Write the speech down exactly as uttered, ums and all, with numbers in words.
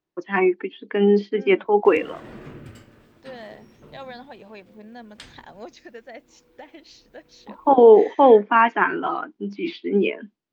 我参与，就是跟世界脱轨了。对，要不然的话以后也不会那么惨，我觉得在当时的时候。后后发展了几十年。